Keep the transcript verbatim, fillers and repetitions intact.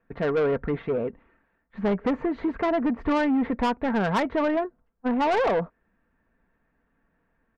which I really appreciate. She's like, this is, she's got a good story. You should talk to her. Hi, Jillian. Oh, hello.